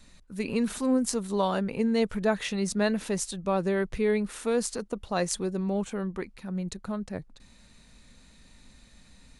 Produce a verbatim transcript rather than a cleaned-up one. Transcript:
The influence of lime in their production is manifested by their appearing first at the place where the mortar and brick come into contact.